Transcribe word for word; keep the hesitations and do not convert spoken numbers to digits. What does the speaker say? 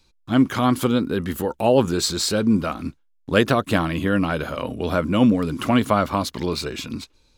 I'm confident that before all of this is said and done, Latah County here in Idaho will have no more than twenty-five hospitalizations,